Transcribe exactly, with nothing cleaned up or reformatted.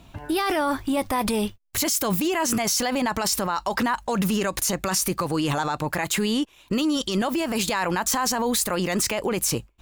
Jaro je tady. Přesto výrazné slevy na plastová okna od výrobce Plastikovo Jihlava pokračují, nyní i nově ve Žďáru nad Sázavou Strojírenské ulici.